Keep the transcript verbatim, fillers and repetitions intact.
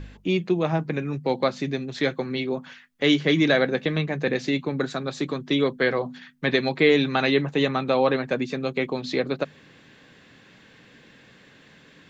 y tú vas a aprender un poco así de música conmigo. Hey Heidi, la verdad es que me encantaría seguir conversando así contigo, pero me temo que el manager me está llamando ahora y me está diciendo que el concierto está